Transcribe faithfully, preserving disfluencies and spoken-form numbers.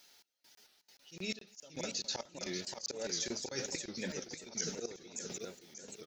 He needed someone to talk to so as to avoid thinking of the ability.